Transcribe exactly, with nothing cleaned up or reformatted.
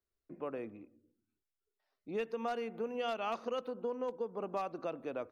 पड़ेगी। ये तुम्हारी दुनिया और आखिरत दोनों को बर्बाद करके रख